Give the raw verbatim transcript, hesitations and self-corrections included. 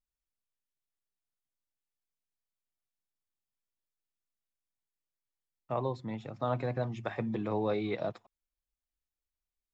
خلاص ماشي، اصلا انا كده كده مش بحب اللي هو ايه ادخل